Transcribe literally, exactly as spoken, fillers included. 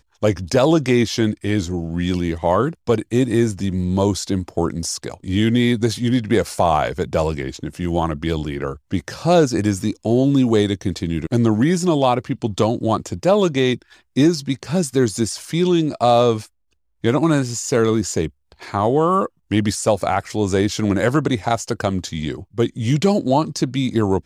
Like, delegation is really hard, but it is the most important skill. You need this, you need to be a five at delegation if you want to be a leader, because it is the only way to continue to. And the reason a lot of people don't want to delegate is because there's this feeling of, you don't want to necessarily say power, maybe self-actualization when everybody has to come to you, but you don't want to be irreplaceable.